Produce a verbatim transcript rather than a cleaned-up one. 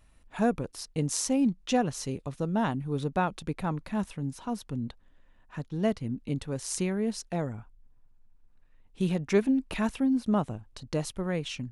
Herbert's insane jealousy of the man who was about to become Catherine's husband had led him into a serious error. He had driven Catherine's mother to desperation.